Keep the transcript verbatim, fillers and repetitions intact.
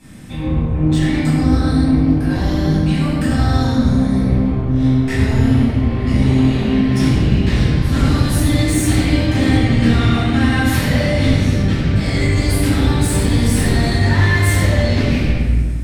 Drink one, grab your gun, cut me deep, losing sleep and all my faith in these promises that I take.